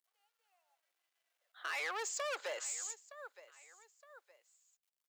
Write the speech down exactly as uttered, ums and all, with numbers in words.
Hire a service. Hire a service. Hire a service.